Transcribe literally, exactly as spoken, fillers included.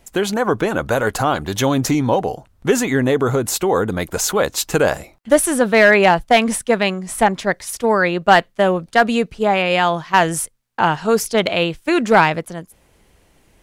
There's never been a better time to join T-Mobile. Visit your neighborhood store to make the switch today. This is a very uh, Thanksgiving-centric story, but the W P I A L has uh, hosted a food drive. It's an